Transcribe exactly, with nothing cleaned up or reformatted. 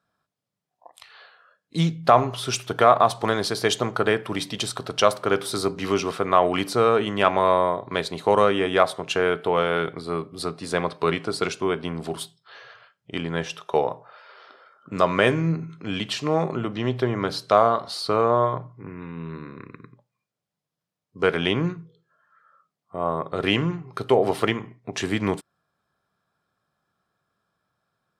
И там също така, аз поне не се сещам къде е туристическата част, където се забиваш в една улица и няма местни хора и е ясно, че то е за, за ти вземат парите срещу един вурст или нещо такова. На мен лично любимите ми места са м- Берлин, а, Рим, като в Рим очевидно